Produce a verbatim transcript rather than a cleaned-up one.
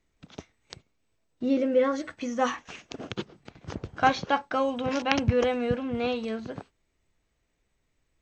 Yiyelim birazcık pizza. Kaç dakika olduğunu ben göremiyorum. Ne yazık.